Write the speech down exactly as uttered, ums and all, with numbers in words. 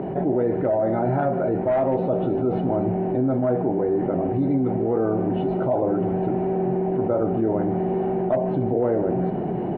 Microwave going. I have a bottle such as this one in the microwave, and I'm heating the water, which is colored to, for better viewing, up to boiling.